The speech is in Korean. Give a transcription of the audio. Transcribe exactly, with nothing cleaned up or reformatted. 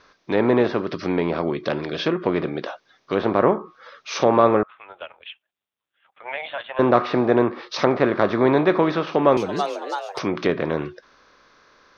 내면에서부터 분명히 하고 있다는 것을 보게 됩니다. 그것은 바로 소망을 품는다는 것입니다. 분명히 자신은 낙심되는 상태를 가지고 있는데 거기서 소망을 품게 되는